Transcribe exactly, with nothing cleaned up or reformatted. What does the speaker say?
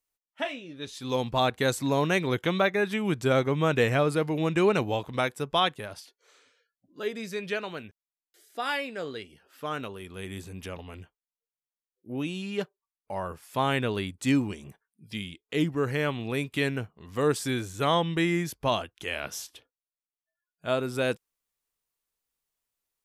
Hey, this is your Lone Podcast, Lone Angler. Come back at you with Tackle Monday. How's everyone doing? And welcome back to the podcast. Ladies and gentlemen, finally, finally, ladies and gentlemen, we are finally doing the Abraham Lincoln versus Zombies podcast. How does that